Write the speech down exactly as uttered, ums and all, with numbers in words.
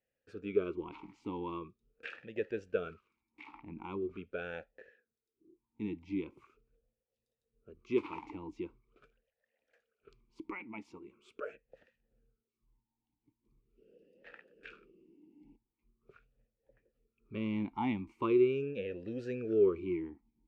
with you guys watching. So um, let me get this done, and I will be back in a jiff. A jiff, I tells you. Spread, mycelium, spread. Man, I am fighting a losing war here.